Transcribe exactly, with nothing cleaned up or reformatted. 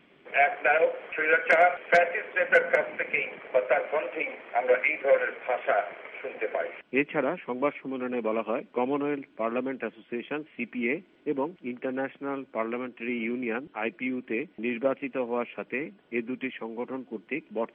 একনায়ক স্বৈরাচার ফ্যাসিস্ট নেতার কাছ থেকেই বা তার কণ্ঠেই আমরা এই ধরনের ভাষা শুনতে পাই। এছাড়া সংবাদ সম্মেলনে বলা হয়, কমনওয়েলথ পার্লামেন্ট অ্যাসোসিয়েশন সিপিএ এবং ইন্টারন্যাশনাল পার্লামেন্টারি ইউনিয়ন আইপিইউ তে নির্বাচিত হওয়ার সাথে এ দুটি সংগঠন কর্তৃক